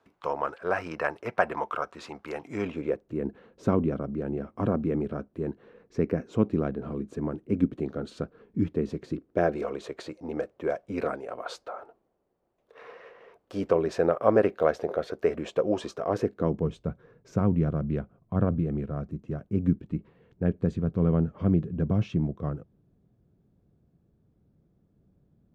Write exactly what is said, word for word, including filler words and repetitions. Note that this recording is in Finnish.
liittouman Lähi-idän epädemokraattisimpien öljyjättien, Saudi-Arabian ja Arabiemiraattien sekä sotilaiden hallitseman Egyptin kanssa yhteiseksi pääviholliseksi nimettyä Irania vastaan. Kiitollisena amerikkalaisten kanssa tehdyistä uusista asekaupoista Saudi-Arabia, Arabiemiraatit ja Egypti näyttäisivät olevan Hamid Dabashin mukaan